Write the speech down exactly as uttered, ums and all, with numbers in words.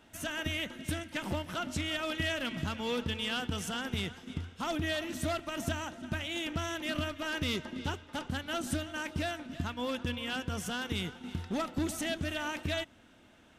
زاني چونکە خۆم خەڵکی هەولێرم هەموو دنیا دەزانی هەولێری زۆر بەرزە بە ئیمانی ڕەبانی قەت تەنەزول ناکەن هەموو دنیا دەزانی وەکو سێ براکەی